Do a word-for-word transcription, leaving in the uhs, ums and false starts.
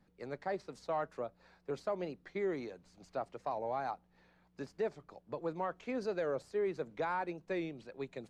In the case of Sartre, there's so many periods and stuff to follow out that's difficult. But with Marcuse, there are a series of guiding themes that we can